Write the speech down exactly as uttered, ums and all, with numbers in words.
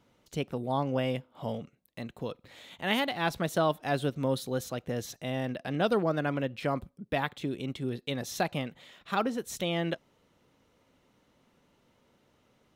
take the long way home, end quote. And I had to ask myself, as with most lists like this, and another one that I'm going to jump back to into in a second, how does it stand